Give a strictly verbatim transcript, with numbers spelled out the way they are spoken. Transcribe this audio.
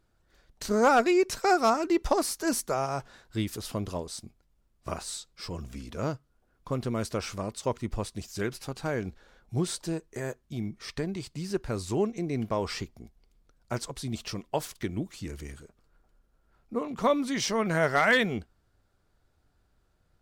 Trari, trara, die Post ist da, rief es von draußen. Was, schon wieder? Konnte Meister Schwarzrock die Post nicht selbst verteilen? Musste er ihm ständig diese Person in den Bau schicken? Als ob sie nicht schon oft genug hier wäre. »Nun kommen Sie schon herein!«